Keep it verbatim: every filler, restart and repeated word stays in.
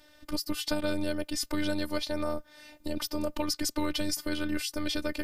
po prostu szczere, nie wiem, jakieś spojrzenie właśnie na, nie wiem, czy to na polskie społeczeństwo, jeżeli już chcemy się tak jak